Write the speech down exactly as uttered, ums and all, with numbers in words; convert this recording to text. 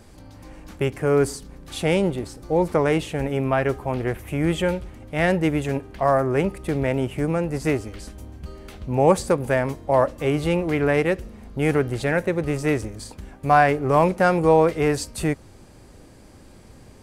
because changes, alteration in mitochondrial fusion and division are linked to many human diseases. Most of them are aging-related neurodegenerative diseases. My long-term goal is to